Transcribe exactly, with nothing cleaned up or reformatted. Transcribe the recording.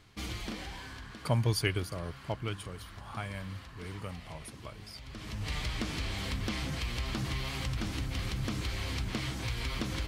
Compulsators are a popular choice for high-end railgun power supplies.